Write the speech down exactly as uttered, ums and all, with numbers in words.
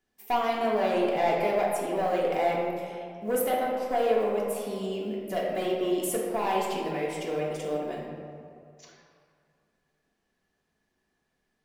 Finally, uh, go back to you, Ollie. Um, was there a player or a team that maybe surprised you the most during the tournament?